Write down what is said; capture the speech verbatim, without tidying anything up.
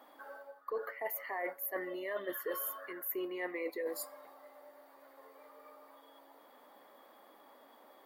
Cook has had some near misses in senior majors.